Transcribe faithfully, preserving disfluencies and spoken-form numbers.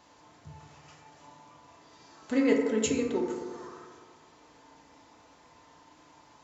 привет, включи ютуб.